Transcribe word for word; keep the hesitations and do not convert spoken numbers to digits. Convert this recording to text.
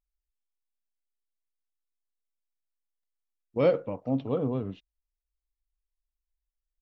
Ouais, par contre, ouais, ouais.